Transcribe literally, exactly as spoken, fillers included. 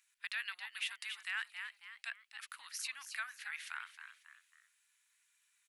I don't know what we shall do without you, but, of course, you're not going very far.